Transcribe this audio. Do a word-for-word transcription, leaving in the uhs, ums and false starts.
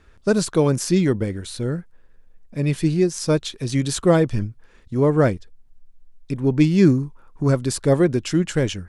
Let us go and see your beggar, sir, and if he is such as you describe him, you are right. It will be you who have discovered the true treasure.